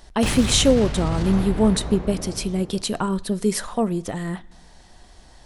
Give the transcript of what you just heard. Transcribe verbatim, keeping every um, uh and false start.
I feel sure, darling, you won't be better till I get you out of this horrid air.